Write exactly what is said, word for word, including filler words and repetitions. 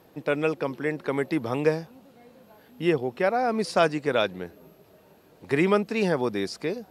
Internal complaint committee भंग है। ये हो क्या रहा है अमित शाह जी के राज में? गृह मंत्री हैं वो देश के,